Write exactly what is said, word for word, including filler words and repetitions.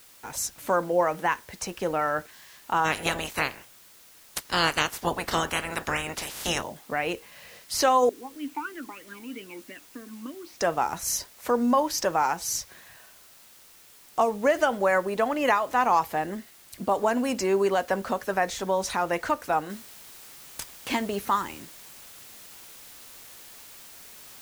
for more of that particular uh, yummy thing. Uh, that's what we call getting the brain to heal, right? So what we find in bright line eating is that for most of us, for most of us, a rhythm where we don't eat out that often, but when we do, we let them cook the vegetables how they cook them, can be fine.